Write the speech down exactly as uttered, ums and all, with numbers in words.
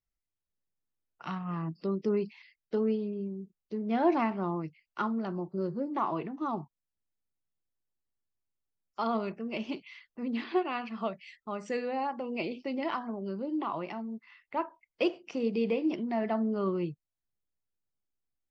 À, tôi tôi tôi tôi nhớ ra rồi, ông là một người hướng nội đúng không? Ờ, tôi nghĩ tôi nhớ ra rồi. Hồi xưa á, tôi nghĩ tôi nhớ ông là một người hướng nội, ông rất ít khi đi đến những nơi đông người.